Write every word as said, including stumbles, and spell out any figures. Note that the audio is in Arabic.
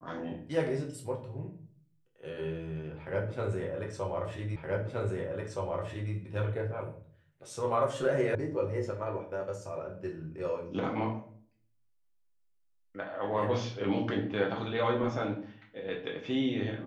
يعني في اجهزه سمارت هوم، آه، حاجات مثلا زي اليكسا وما اعرفش ايه دي، حاجات مثلا زي اليكسا وما اعرفش ايه دي بتعمل كده فعلا. بس انا ما اعرفش بقى هي بيت ولا هي سماعه لوحدها بس على قد الاي اي. لا ما لا هو يعني بص، ممكن ت- تاخد الاي اي مثلا. آه، ت- في